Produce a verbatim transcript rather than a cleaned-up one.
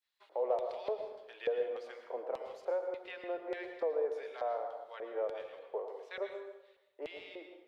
Hola a todos, el día de hoy nos encontramos transmitiendo en directo desde la guarida de los juegos y